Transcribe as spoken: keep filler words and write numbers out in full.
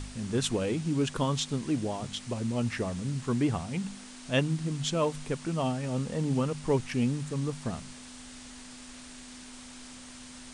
In this way he was constantly watched by Moncharmin from behind, and himself kept an eye on anyone approaching from the front.